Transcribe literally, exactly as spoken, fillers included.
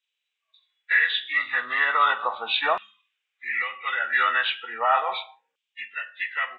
Es ingeniero de profesión, piloto de aviones privados y practica